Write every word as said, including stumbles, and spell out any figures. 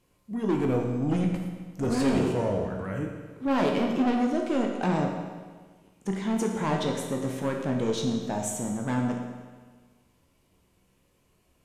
really going to leap the right. city forward, right? Right, and you know, you look at uh, the kinds of projects that the Ford Foundation invests in around the